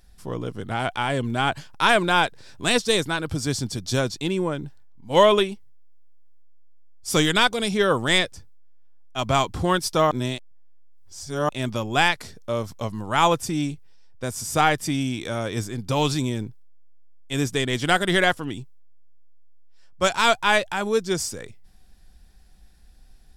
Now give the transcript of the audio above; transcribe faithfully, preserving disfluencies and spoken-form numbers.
for a living. I, I am not, I am not, Lance J is not in a position to judge anyone morally. So you're not going to hear a rant about porn star and the lack of, of morality that society uh, is indulging in in this day and age. You're not going to hear that from me. But I, I, I would just say